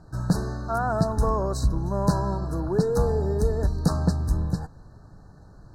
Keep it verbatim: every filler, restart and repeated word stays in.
I lost along the way.